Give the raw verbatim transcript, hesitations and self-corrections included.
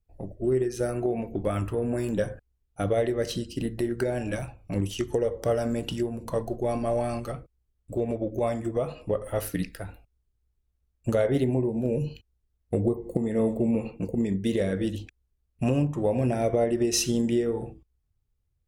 okuweereza ng'omu ku bantu omwenda abaali bakiikiridde Uganda mu lukiiko lwa Paalamenti y'omukago gw'amawanga g'omu bugwanjuba bwa Africa. Nga abiri mu lumu ogw'ekkumi n'ogumu nkumi bbiri abiri muntu wamu n'abaali beesimbyewo